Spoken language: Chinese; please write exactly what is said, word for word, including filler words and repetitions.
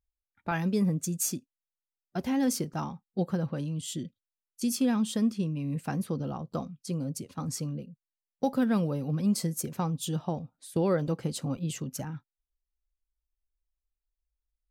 把人变成机器。而泰勒写道，沃克的回应是，机器让身体免于繁琐的劳动，进而解放心灵。沃克认为，我们因此解放之后，所有人都可以成为艺术家。